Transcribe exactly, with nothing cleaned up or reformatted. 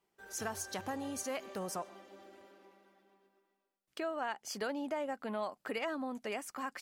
スラスジャパニーズへどうぞ。今日はシドニー大学のクレアモント靖子博